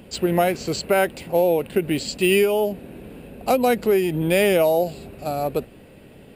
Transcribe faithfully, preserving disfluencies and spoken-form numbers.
So we might suspect, oh, it could be steel. Unlikely nail, uh, but